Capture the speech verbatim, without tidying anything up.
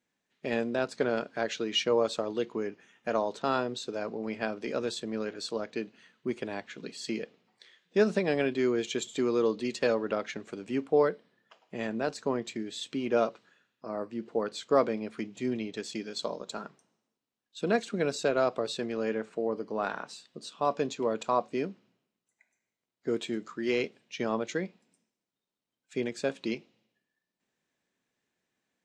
And that's going to actually show us our liquid at all times so that when we have the other simulator selected, we can actually see it. The other thing I'm going to do is just do a little detail reduction for the viewport, and that's going to speed up our viewport scrubbing if we do need to see this all the time. So next we're going to set up our simulator for the glass. Let's hop into our top view, go to Create Geometry, Phoenix F D.